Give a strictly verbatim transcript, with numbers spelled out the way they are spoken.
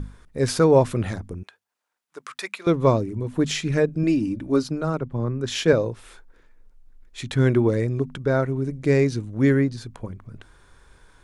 As so often happened, the particular volume of which she had need was not upon the shelf. She turned away and looked about her with a gaze of weary disappointment.